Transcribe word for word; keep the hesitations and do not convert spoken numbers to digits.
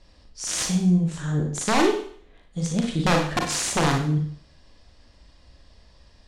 Sin fancy, as if you could sin.